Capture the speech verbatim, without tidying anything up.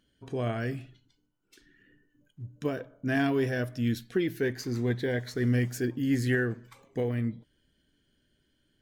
apply, but now we have to use prefixes, which actually makes it easier going